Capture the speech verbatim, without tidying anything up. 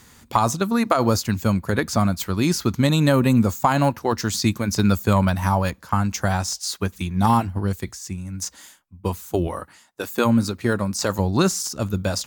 positively by Western film critics on its release, with many noting the final torture sequence in the film and how it contrasts with the non-horrific scenes before. The film has appeared on several lists of the best